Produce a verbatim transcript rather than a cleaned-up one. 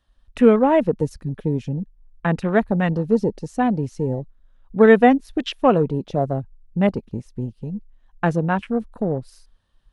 To arrive at this conclusion, and to recommend a visit to Sandyseal, were events which followed each other, medically speaking, as a matter of course.